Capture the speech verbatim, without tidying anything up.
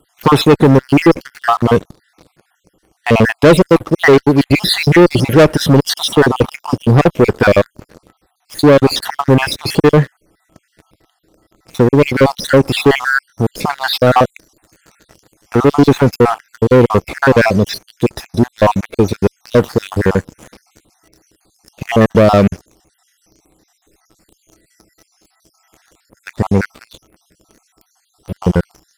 First look in the rear compartment, and it doesn't look great. What we do see here is we've got this meniscus tear that we can help with though. See all this meniscus here? So we're going to go start the shaver, we'll clean this out. It really isn't a way to repair that, and it's good to do that because of the blood flow here. And, um, I'm gonna, I'm gonna